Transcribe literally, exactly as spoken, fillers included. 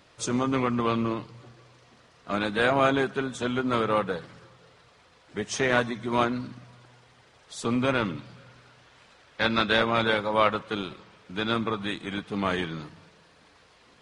ചുമന്നുകൊണ്ടുവന്നു. അവനെ ദേവാലയത്തിൽ ചെല്ലുന്നവരോട് ഭിക്ഷയാചിക്കുവാൻ സുന്ദരം എന്ന ദേവാലയ കവാടത്തിൽ ദിനംപ്രതി ഇരുത്തുമായിരുന്നു.